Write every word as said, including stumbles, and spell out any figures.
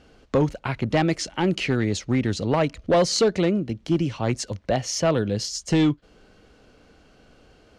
both academics and curious readers alike, while circling the giddy heights of bestseller lists too.